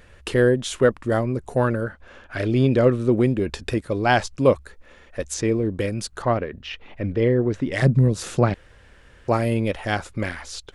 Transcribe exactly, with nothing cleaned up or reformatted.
Carriage swept round the corner. I leaned out of the window to take a last look at Sailor Ben's cottage, and there was the Admiral's flag flying at half-mast.